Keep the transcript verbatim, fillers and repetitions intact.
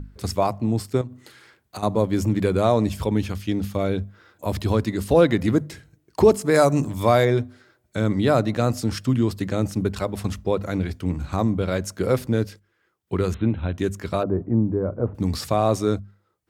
etwas warten musste. Aber wir sind wieder da und ich freue mich auf jeden Fall auf die heutige Folge. Die wird kurz werden, weil ähm, ja, die ganzen Studios, die ganzen Betreiber von Sporteinrichtungen haben bereits geöffnet oder sind halt jetzt gerade in der Öffnungsphase.